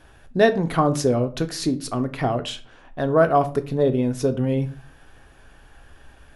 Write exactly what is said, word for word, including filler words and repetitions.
Ned and Conseil took seats on the couch, and right off the Canadian said to me,